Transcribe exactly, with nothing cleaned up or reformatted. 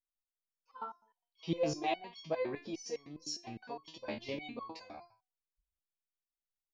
He is managed by Ricky Simms and coached by Jimmy Bota.